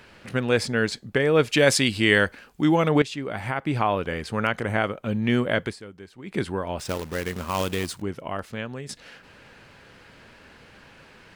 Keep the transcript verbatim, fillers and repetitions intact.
Listeners, Bailiff Jesse here. We want to wish you a happy holidays. We're not going to have a new episode this week as we're all celebrating the holidays with our families.